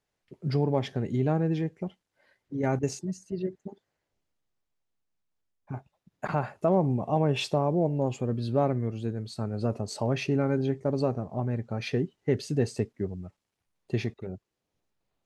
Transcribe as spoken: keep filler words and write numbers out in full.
Cumhurbaşkanı ilan edecekler. İadesini isteyecekler. Heh, heh, tamam mı? Ama işte abi ondan sonra biz vermiyoruz dediğimiz saniye zaten savaş ilan edecekler. Zaten Amerika şey hepsi destekliyor bunları. Teşekkür ederim.